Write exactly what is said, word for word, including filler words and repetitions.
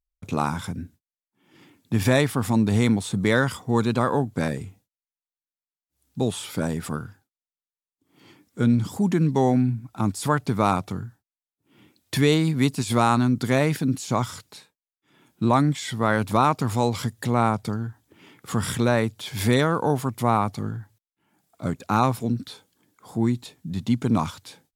lagen. De vijver van de Hemelse Berg hoorde daar ook bij. Bosvijver. Een goedenboom aan het zwarte water. Twee witte zwanen drijvend zacht, langs waar het watervalgeklater verglijdt ver over het water. Uit avond groeit de diepe nacht.